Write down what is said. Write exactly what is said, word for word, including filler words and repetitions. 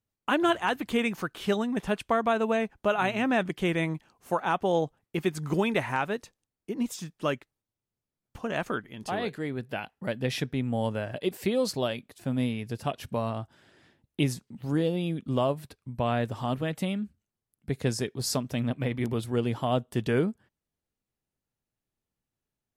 I'm not advocating for killing the touch bar, by the way, but I am advocating for Apple, if it's going to have it, it needs to like put effort into I it. I agree with that, right? There should be more there. It feels like, for me, the touch bar is really loved by the hardware team because it was something that maybe was really hard to do.